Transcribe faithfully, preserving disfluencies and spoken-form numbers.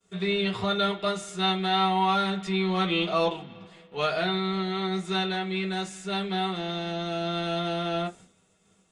الذي خلق السماوات والأرض وأنزل من السماء